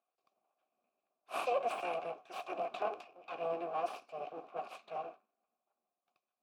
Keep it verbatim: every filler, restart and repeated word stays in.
She decided to study accounting at a university in Bristol.